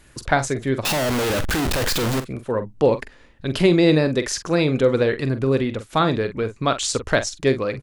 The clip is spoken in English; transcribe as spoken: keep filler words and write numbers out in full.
was passing through the hall made a pretext of looking for a book, and came in and exclaimed over their inability to find it with much suppressed giggling.